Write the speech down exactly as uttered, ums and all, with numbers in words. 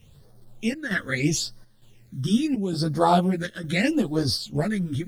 in that race, Dean was a driver that, again, that was running, he